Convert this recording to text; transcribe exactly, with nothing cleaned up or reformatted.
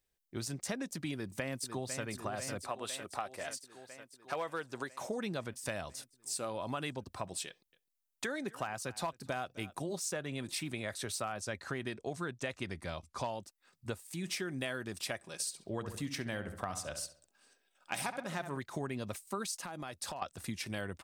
It was intended to be an advanced goal-setting class that I published in a podcast. However, the recording of it failed, so I'm unable to publish it. During the class, I talked about a goal-setting and achieving exercise I created over a decade ago called the Future Narrative Checklist, or the Future Narrative Process. I happen to have a recording of the first time I taught the Future Narrative